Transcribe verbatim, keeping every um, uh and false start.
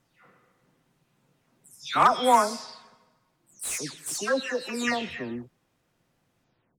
Not once, explicitly mentioned